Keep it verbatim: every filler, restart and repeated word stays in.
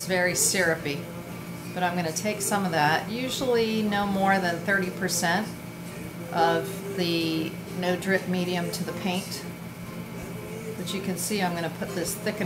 It's very syrupy, but I'm going to take some of that, usually no more than thirty percent of the no drip medium to the paint. But you can see I'm going to put this thickener